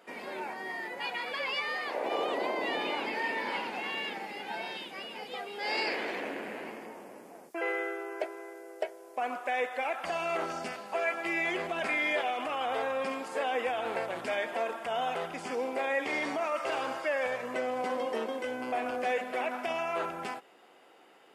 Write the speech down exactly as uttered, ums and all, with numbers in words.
Pantai kata, di Pariaman, sayang pantai harta, di sungai Limau Tampeknya. Pantai kata,